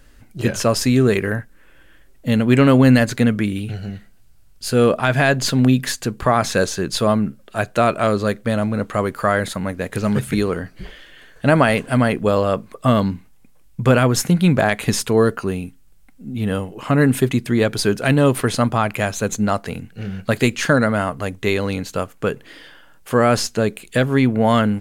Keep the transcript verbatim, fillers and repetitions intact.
Yeah. It's I'll see you later. And we don't know when that's going to be. Mm-hmm. So I've had some weeks to process it. So I'm, I thought I was like, man, I'm going to probably cry or something like that because I'm a feeler. And I might, I might well up. Um, but I was thinking back historically, you know, one hundred fifty-three episodes. I know for some podcasts that's nothing. Mm. Like they churn them out like daily and stuff. But for us, like every one